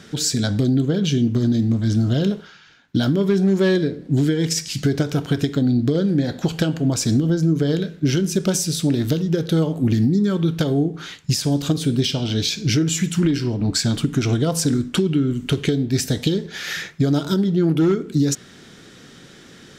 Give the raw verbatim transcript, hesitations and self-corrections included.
C'est la bonne nouvelle, j'ai une bonne et une mauvaise nouvelle. La mauvaise nouvelle, vous verrez que ce qui peut être interprété comme une bonne, mais à court terme, pour moi, c'est une mauvaise nouvelle. Je ne sais pas si ce sont les validateurs ou les mineurs de Tao, ils sont en train de se décharger. Je le suis tous les jours, donc c'est un truc que je regarde, c'est le taux de tokens déstackés. Il y en a un million deux, il y a